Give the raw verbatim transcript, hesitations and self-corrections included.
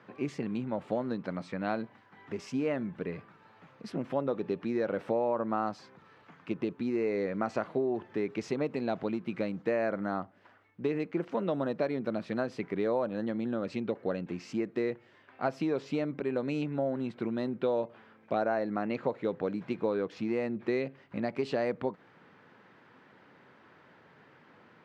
Es el mismo Fondo Internacional de siempre. Es un fondo que te pide reformas, que te pide más ajuste, que se mete en la política interna. Desde que el Fondo Monetario Internacional se creó en el año mil novecientos cuarenta y siete, ha sido siempre lo mismo, un instrumento para el manejo geopolítico de Occidente en aquella época.